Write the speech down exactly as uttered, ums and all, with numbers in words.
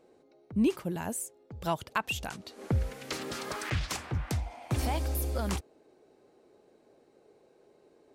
Nicolas braucht Abstand. Facts und